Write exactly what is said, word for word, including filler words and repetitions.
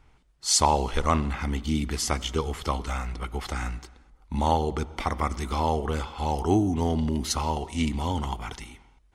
ساحران همگی به سجده افتادند و گفتند ما به پروردگار هارون و موسی ایمان آوردیم.